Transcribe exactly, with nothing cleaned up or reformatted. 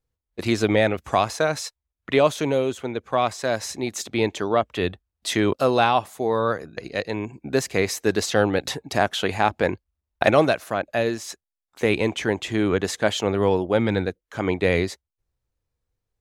that he's a man of process, but he also knows when the process needs to be interrupted to allow for, in this case, the discernment to actually happen. And on that front, as they enter into a discussion on the role of women in the coming days,